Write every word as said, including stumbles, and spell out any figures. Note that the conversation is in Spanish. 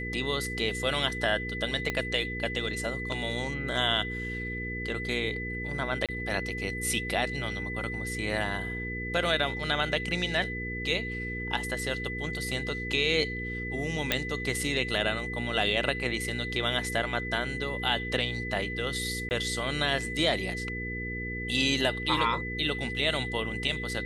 activos que fueron hasta totalmente cate categorizados como una, creo que una banda, espérate, que sicario, no, no me acuerdo cómo si era, pero era una banda criminal que hasta cierto punto siento que hubo un momento que sí declararon como la guerra, que diciendo que iban a estar matando a treinta y dos personas diarias. Y, la, y, lo, y lo cumplieron por un tiempo, o sea,